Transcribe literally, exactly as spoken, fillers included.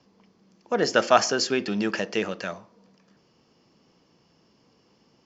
what is the fastest way to New Cathay Hotel